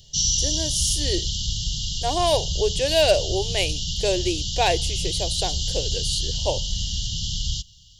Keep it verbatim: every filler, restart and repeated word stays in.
真的是。然后我觉得我每个礼拜去学校上课的时候，